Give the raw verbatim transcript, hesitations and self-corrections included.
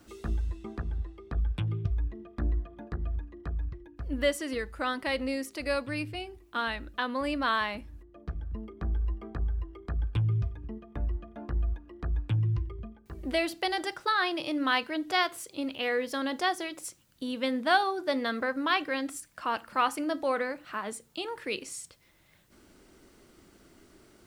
This is your Cronkite News to Go briefing. I'm Emily Mai. There's been a decline in migrant deaths in Arizona deserts, even though the number of migrants caught crossing the border has increased.